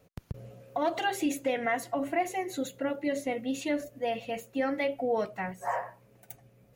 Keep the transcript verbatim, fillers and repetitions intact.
Otros sistemas ofrecen sus propios servicios de gestión de cuotas.